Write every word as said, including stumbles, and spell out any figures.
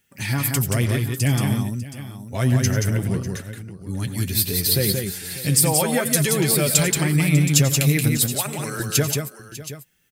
Have, have to write, to write it down, down, down while you're, while you're driving, driving to work. work. We want you to stay safe. safe. And, and so all you have to do is uh, type my name, Jeff Cavins, one word, Jeff.